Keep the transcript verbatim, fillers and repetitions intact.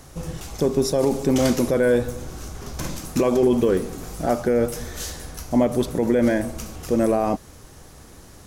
Totul s-a rupt în momentul în care, la golul doi. Dacă am mai pus probleme până la